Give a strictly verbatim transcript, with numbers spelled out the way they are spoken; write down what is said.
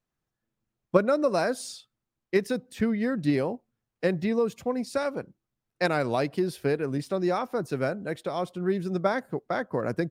But nonetheless, it's a two-year deal, and D'Lo's twenty-seven. And I like his fit, at least on the offensive end, next to Austin Reeves in the back backcourt. I think